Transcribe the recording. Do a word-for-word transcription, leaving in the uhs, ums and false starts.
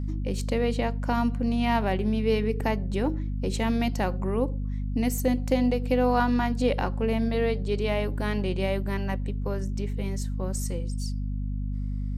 ekitebe kya kampuni y'abalimi b'ebikajjo ekya Meta Group ne ssettendekero w'amagye akulemberwa eggye lya Uganda erya Uganda People's Defence Forces.